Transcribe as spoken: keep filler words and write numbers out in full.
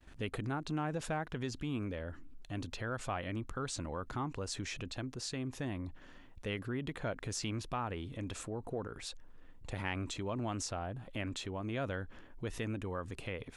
They could not deny the fact of his being there, and to terrify any person or accomplice who should attempt the same thing, they agreed to cut Kasim's body into four quarters, to hang two on one side and two on the other within the door of the cave.